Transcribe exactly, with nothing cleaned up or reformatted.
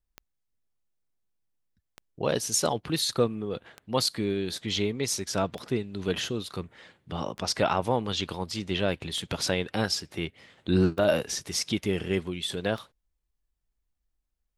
Ouais, c'est ça. En plus, comme euh, moi, ce que ce que j'ai aimé, c'est que ça a apporté une nouvelle chose, comme bah, parce qu'avant, moi, j'ai grandi déjà avec les Super Saiyan un, c'était là, c'était ce qui était révolutionnaire.